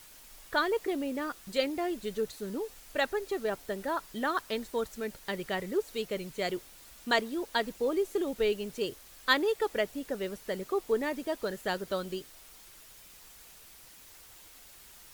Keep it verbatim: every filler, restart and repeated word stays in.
కాలక్రమేణా, జెండాయ్ జుజుట్సును ప్రపంచవ్యాప్తంగా law enforcement అధికారులు స్వీకరించారు మరియు అది పోలీసులు ఉపయోగించే అనేక ప్రత్యేక వ్యవస్థలకు పునాదిగా కొనసాగుతోంది.